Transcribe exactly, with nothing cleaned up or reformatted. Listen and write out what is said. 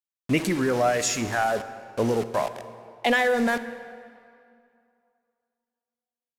Nikki realized she had a little problem. And I remember